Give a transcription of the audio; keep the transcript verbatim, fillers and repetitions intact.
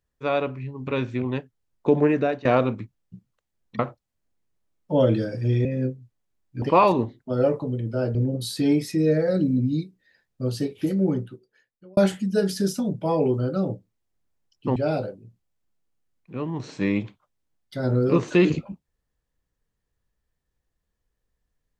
árabes no Brasil, né? Comunidade árabe, tá? Olha, é, eu São tenho Paulo? a maior comunidade, eu não sei se é ali, eu sei que tem muito. Eu acho que deve ser São Paulo, né, não? De Não, de árabe. eu não sei. Cara, Eu eu sei também que,